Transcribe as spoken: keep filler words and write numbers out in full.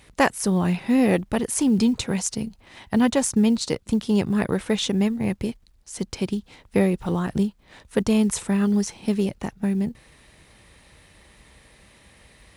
That's all I heard, but it seemed interesting, and I just mentioned it thinking it might refresh your memory a bit, said Teddy very politely, for Dan's frown was heavy at that moment.